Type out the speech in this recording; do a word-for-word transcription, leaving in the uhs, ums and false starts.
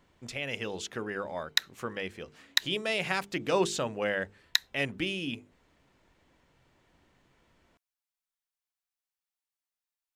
Tannehill's career arc for Mayfield. He may have to go somewhere and be